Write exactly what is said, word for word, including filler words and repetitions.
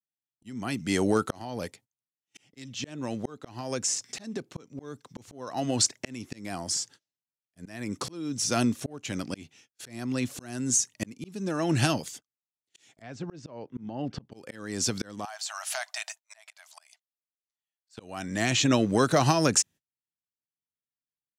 You might be a workaholic. In general, workaholics tend to put work before almost anything else. And that includes, unfortunately, family, friends, and even their own health. As a result, multiple areas of their lives are affected negatively. So on National Workaholics